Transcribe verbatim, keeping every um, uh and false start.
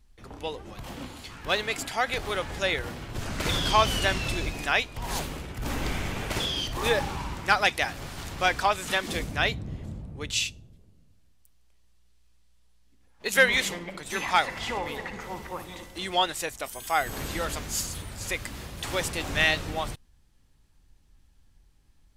a bullet would. When it makes target with a player, it causes them to ignite. Not like that, but it causes them to ignite, which is very useful because you're a pyro. I mean, you want to set stuff on fire because you're some sick, twisted man who wants